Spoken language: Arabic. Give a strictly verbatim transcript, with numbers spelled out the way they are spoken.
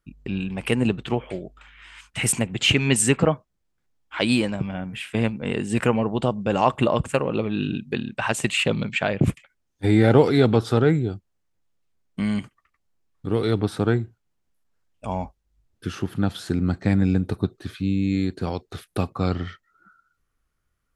المكان اللي بتروحه تحس انك بتشم الذكرى. حقيقي انا ما مش فاهم، هي الذكرى مربوطة بالعقل اكتر ولا بال... بال... بحاسة الشم؟ مش عارف. هي رؤية بصرية. امم. رؤية بصرية. اه. تشوف نفس المكان اللي انت كنت فيه، تقعد تفتكر.